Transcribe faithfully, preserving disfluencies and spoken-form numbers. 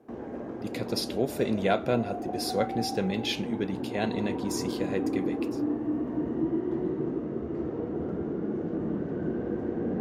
Die Katastrophe in Japan hat die Besorgnis der Menschen über die Kernenergiesicherheit geweckt.